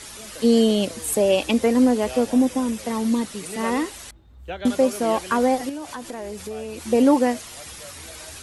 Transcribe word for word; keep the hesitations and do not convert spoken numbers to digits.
Y se, entonces la amiga quedó como tan traumatizada, empezó a verlo a través de belugas